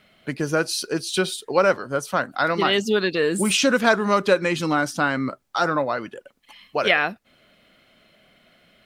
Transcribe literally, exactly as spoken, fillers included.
because that's it's just whatever. That's fine. I don't mind. It is what it is. We should have had remote detonation last time. I don't know why we did it. Whatever. Yeah.